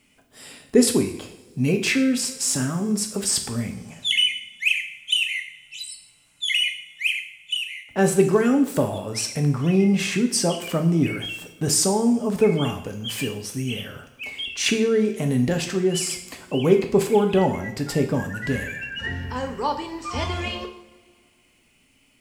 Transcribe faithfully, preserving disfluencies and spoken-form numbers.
This week, nature's sounds of spring. As the ground thaws and green shoots up from the earth, the song of the robin fills the air, cheery and industrious, awake before dawn to take on the day. A robin feathering